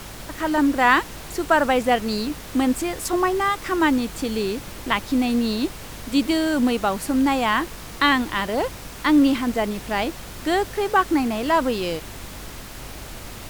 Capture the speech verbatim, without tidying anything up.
खालामग्रा सुपारभाइजारनि मोनसे समायना खामानि थिलि लाखिनायनि दिदोमै बाउसोमनाया आं आरो आंनि हान्जानिफ्राय गोख्रै बाख्नायनाय लाबोयो।